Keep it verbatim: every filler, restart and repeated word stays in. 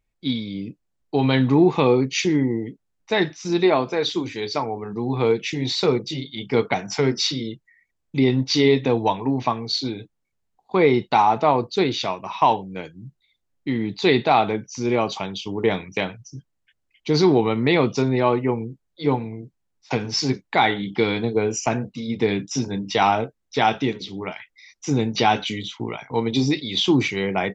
以我们如何去在资料在数学上，我们如何去设计一个感测器连接的网络方式，会达到最小的耗能与最大的资料传输量，这样子。就是我们没有真的要用用程式盖一个那个 三 D 的智能家家电出来，智能家居出来，我们就是以数学来